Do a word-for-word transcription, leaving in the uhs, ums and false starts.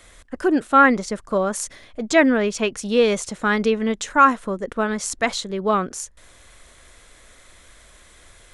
I couldn't find it, of course. It generally takes years to find even a trifle that one especially wants.